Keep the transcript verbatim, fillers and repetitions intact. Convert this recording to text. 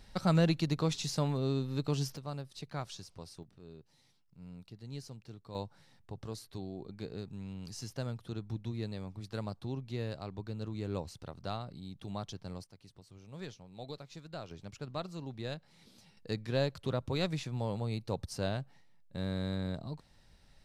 Kamery, kiedy kości są wykorzystywane w ciekawszy sposób, kiedy nie są tylko po prostu systemem, który buduje, nie wiem, jakąś dramaturgię albo generuje los, prawda? I tłumaczy ten los w taki sposób, że no wiesz, no, mogło tak się wydarzyć. Na przykład bardzo lubię grę, która pojawi się w mo- mojej topce, yy,